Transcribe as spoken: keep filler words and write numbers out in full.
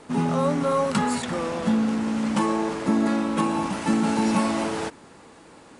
I'll know the score.